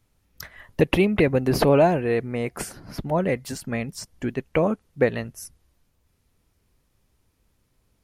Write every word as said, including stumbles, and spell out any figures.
The trim-tab on the solar array makes small adjustments to the torque balance.